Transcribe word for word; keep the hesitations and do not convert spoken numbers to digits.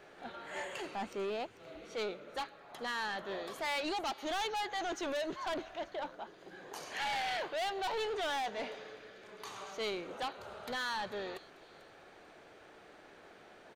다시 시작. 하나 둘 셋. 이거 봐, 드라이브 할 때도 지금 왼발이 끌려가. 왼발 힘 줘야 돼. 시작. 하나 둘